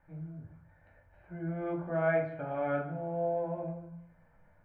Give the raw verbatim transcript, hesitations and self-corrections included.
Through Christ our Lord.